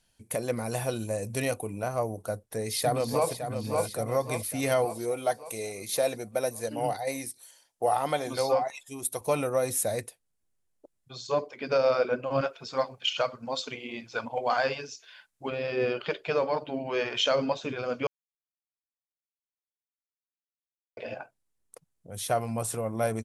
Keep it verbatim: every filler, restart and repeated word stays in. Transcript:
اتكلم عليها الدنيا كلها، وكانت الشعب المصري بالظبط كان كان راجل فيها، وبيقول لك شقلب البلد زي ما هو عايز، وعمل اللي هو بالظبط عايزه، واستقال الرئيس ساعتها. بالظبط كده، لأن هو نفذ رغبة الشعب المصري زي ما هو عايز. وغير كده برضو الشعب المصري لما بيقف يعني. الشعب المصري والله